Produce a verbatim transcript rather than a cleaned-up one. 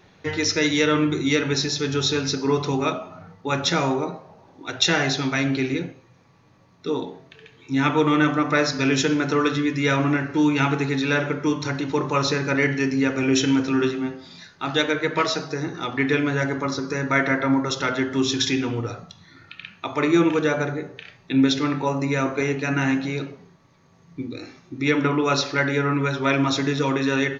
कि इसका year on year basis पे जो सेल्स ग्रोथ होगा वो अच्छा होगा, अच्छा है इसमें बाइंग के लिए। तो यहाँ पे उन्होंने अपना प्राइस वैल्यूएशन मेथोडोलॉजी भी दिया, उन्होंने टू यहाँ पे देखिए जिलायर का टू थर्टी फोर पर शेयर का रेट दे दिया वैल्यूएशन मेथोडोलॉजी में। आप जाकर के पढ़ सकते हैं, आप डिटेल में जाकर पढ़ सकते हैं। Bye Tata Motors target to sixty नमूरा, आप पढ़िए उनको जाकर के। इन्वेस्टमेंट कॉल दिया और ये कहना है कि B M W was flat year on while Mercedes Audi